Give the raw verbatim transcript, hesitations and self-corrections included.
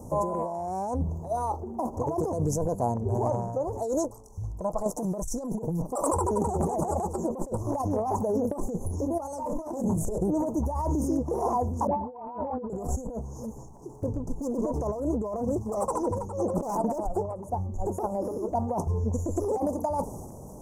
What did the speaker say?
jujur kan? Ayo. Eh, jadi kita tuh? Bisa ke kanan. Eh, ini kenapa kayak kembar siam? Enggak jelas dah ini. Ini malah ini mau tigaan di situ. Ini gua tolong ini dua orang nih. Gua ada, gua bisa, enggak bisa enggak ikutan gua. Ini kita lihat